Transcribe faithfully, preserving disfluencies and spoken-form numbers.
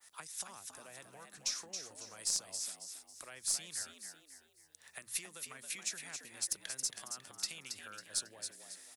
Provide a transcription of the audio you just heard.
I thought that I had more control over myself, but I have seen her, and feel that my future happiness depends upon obtaining her as a wife.